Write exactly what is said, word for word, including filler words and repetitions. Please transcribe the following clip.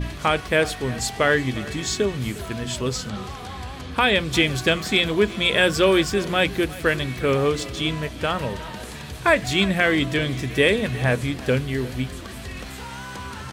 Podcast will inspire you to do so when you finish listening. Hi, I'm James Dempsey, and with me, as always, is my good friend and co-host, Gene McDonald. Hi, Gene. How are you doing today, and have you done your week?